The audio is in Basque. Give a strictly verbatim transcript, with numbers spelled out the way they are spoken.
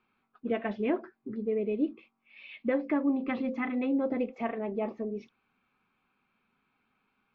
Irakasleok, bide bererik, dauzkagun ikasle txarrenei notarik txarrenak jartzen dizkigu.